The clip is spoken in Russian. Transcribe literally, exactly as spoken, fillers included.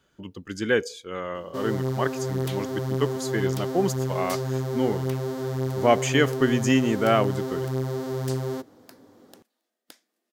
будут определять э, рынок маркетинга, может быть, не только в сфере знакомств, а ну, вообще в поведении, да, аудитории.